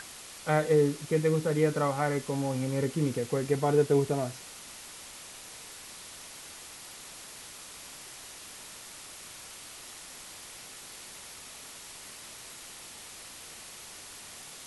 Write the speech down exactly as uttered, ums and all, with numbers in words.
Ah, eh, ¿qué te gustaría trabajar eh, como ingeniero químico? ¿Cuál- ¿Qué parte te gusta más?